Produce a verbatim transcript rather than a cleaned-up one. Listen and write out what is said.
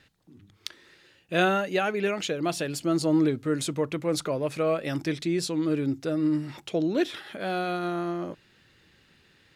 Jeg vil rangere meg selv som en sånn Liverpool-supporter på en skala fra en til ti som rundt en toller.